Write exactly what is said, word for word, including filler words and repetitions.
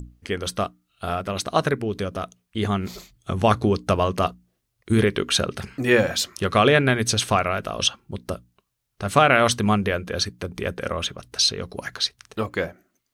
mielenkiintoista ää, tällaista attribuutiota ihan vakuuttavalta yritykseltä, yes. joka oli ennen itse asiassa FireEyeta osa, mutta tai FireEye osti Mandiantin ja sitten tiet erosivat tässä joku aika sitten. Okei. Okay.